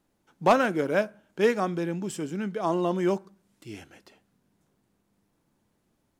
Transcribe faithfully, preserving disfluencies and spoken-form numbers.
Bana göre peygamberin bu sözünün bir anlamı yok diyemedi.